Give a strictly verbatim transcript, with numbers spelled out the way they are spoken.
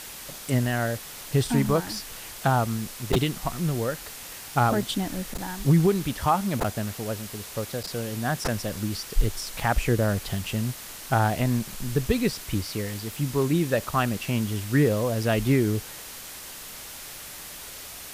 in our history uh-huh. books. Um, they didn't harm the work. Um, Fortunately for them. We wouldn't be talking about them if it wasn't for this protest. So in that sense, at least, it's captured our attention. Uh, and the biggest piece here is if you believe that climate change is real, as I do,